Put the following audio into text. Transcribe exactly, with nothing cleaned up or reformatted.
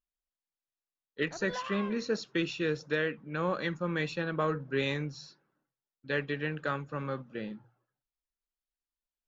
It's extremely suspicious that no information about brains that didn't come from a brain.